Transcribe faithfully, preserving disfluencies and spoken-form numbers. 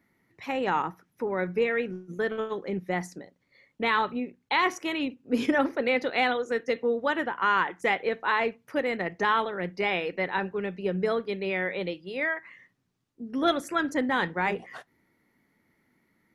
payoff for a very little investment. Now, if you ask any, you know, financial analyst, and think, well, what are the odds that if I put in a dollar a day that I'm going to be a millionaire in a year? Little slim to none, right?